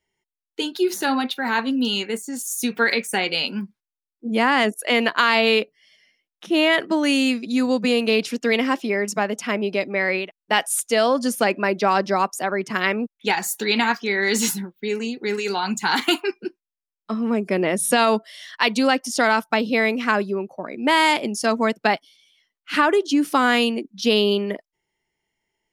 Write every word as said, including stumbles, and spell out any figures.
Thank you so much for having me. This is super exciting. Yes. And I can't believe you will be engaged for three and a half years by the time you get married. That's still just like my jaw drops every time. Yes, three and a half years is a really, really long time. Oh my goodness. So I do like to start off by hearing how you and Corey met and so forth. But how did you find Jane